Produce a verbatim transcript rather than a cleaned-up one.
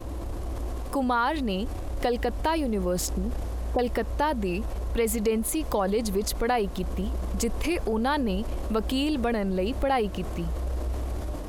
ਕੁਮਾਰ ਨੇ ਕਲਕੱਤਾ ਯੂਨੀਵਰਸਿਟੀ, ਕਲਕੱਤਾ ਦੇ presidency college ਵਿੱਚ ਪੜ੍ਹਾਈ ਕੀਤੀ, ਜਿੱਥੇ ਉਨ੍ਹਾਂ ਨੇ ਵਕੀਲ ਬਣਨ ਲਈ ਪੜ੍ਹਾਈ ਕੀਤੀ।